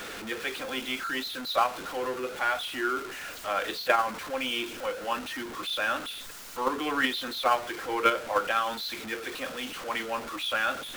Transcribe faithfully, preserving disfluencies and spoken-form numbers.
significantly decreased in South Dakota over the past year. Uh, it's down twenty-eight point one two percent. Burglaries in South Dakota are down significantly, twenty-one percent.